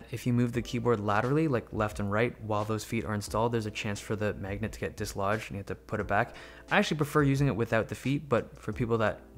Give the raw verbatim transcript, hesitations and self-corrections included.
If you move the keyboard laterally, like left and right, while those feet are installed, there's a chance for the magnet to get dislodged and you have to put it back. I actually prefer using it without the feet, but for people that